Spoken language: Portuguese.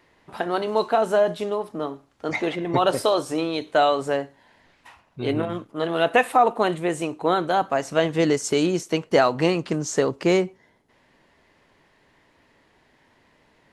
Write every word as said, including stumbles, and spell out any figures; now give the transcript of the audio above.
Pai não animou a casar de novo, não. Tanto que hoje ele mora sozinho e tal, Zé. Ele Uhum. não, não animou. Eu até falo com ele de vez em quando, ah, pai, você vai envelhecer isso, tem que ter alguém que não sei o quê.